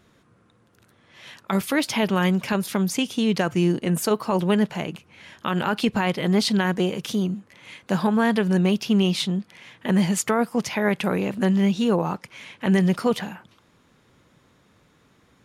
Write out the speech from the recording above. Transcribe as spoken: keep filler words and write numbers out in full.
Our first headline comes from C K U W in so-called Winnipeg on occupied Anishinaabe-Akin, the homeland of the Métis Nation and the historical territory of the Nahiawak and the Nakota.